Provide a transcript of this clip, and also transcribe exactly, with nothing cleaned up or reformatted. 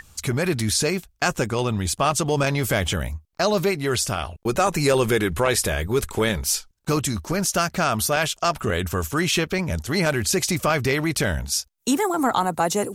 committed to safe, ethical, and responsible manufacturing. Elevate your style without the elevated price tag with Quince. Go to quince.com slash upgrade for free shipping and three sixty-five day returns. Even when we're on a budget,